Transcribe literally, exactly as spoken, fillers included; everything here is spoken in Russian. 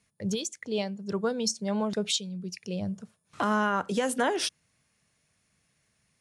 десять клиентов, в другой месяц у меня может вообще не быть клиентов. А, я знаю, что